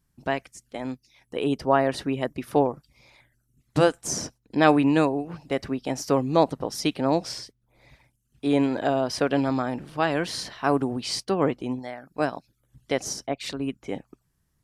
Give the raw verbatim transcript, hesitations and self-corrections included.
compact than the eight wires we had before. But now we know that we can store multiple signals in a certain amount of wires. How do we store it in there? Well, that's actually the